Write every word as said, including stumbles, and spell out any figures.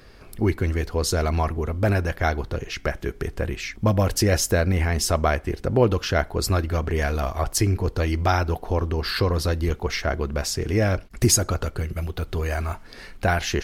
Új könyvét hozzá el a margóra Benedek Ágota és Pető Péter is. Babarczy Eszter néhány szabályt írt a boldogsághoz, Nagy Gabriella a cinkotai bádokhordós sorozatgyilkosságot beszéli el, Tisza Kata könyvbemutatóján a társ és